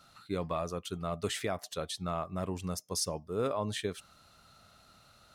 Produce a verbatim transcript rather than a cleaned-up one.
Hioba zaczyna doświadczać na, na różne sposoby. On się